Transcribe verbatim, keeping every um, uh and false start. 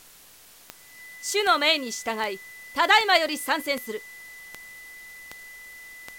主の命に従い、ただいまより参戦する。